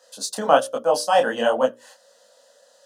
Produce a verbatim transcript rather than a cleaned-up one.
which is too much. But Bill Snyder, you know, when